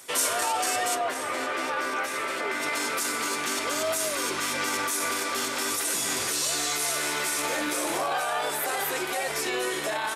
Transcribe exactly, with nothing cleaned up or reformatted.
When the world starts to get you down.